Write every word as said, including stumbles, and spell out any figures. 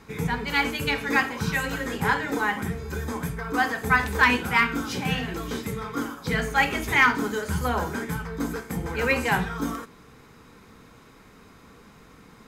Something I think I forgot to show you in the other one was a front side back change. Just like it sounds, we'll do it slow. Here we go.